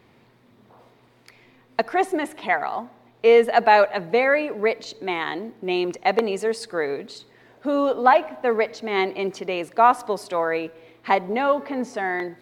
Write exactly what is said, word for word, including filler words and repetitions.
A Christmas Carol is about a very rich man named Ebenezer Scrooge, who, like the rich man in today's gospel story, had no concern